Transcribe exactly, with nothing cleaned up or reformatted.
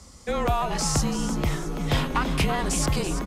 You're all I see, I can't escape.